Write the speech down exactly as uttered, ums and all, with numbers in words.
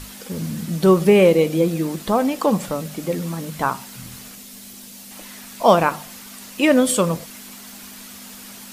dovere di aiuto nei confronti dell'umanità. Ora, io non sono